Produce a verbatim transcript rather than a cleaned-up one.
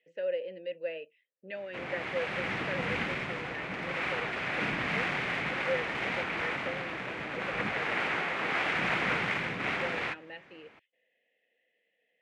Minnesota in the Midway, knowing that the, the federal location was in Minnesota, where it's now messy.